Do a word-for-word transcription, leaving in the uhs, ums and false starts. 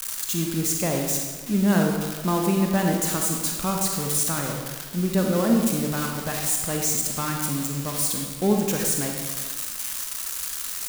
Dubious gaze. You know, Malvina Bennett hasn't a particle of style, and we don't know anything about the best places to buy things in Boston, or the dressmaker.